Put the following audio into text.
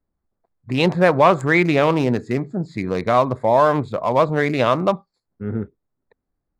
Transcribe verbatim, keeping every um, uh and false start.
the internet was really only in its infancy. Like all the forums, I wasn't really on them. Mm-hmm.